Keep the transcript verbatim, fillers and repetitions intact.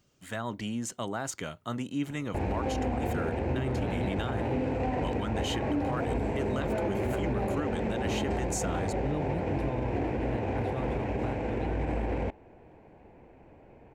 Valdez, Alaska, on the evening of March twenty-third, nineteen eighty-nine. But when the ship departed, it left with fewer crewmen than a ship its size.